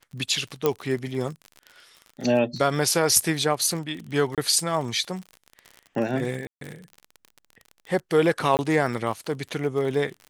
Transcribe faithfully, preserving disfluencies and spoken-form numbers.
bir çırpıda okuyabiliyorsun. Evet. Ben mesela Steve Jobs'ın bir biyografisini almıştım. Hı hı. Ee, hep böyle kaldı yani rafta. Bir türlü böyle